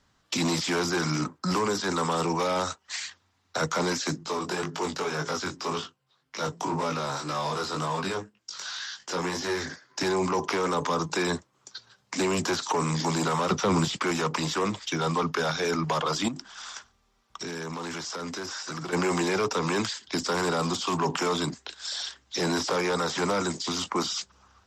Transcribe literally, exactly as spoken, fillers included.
que inició desde el lunes en la madrugada acá en el sector del Puente Boyacá, sector la curva la, la hora de Zanahoria. También se tiene un bloqueo en la parte límites con Cundinamarca, el municipio de Yapinzón, llegando al peaje del Barracín. Eh, manifestantes del gremio minero también que están generando estos bloqueos en, en esta vía nacional. Entonces, pues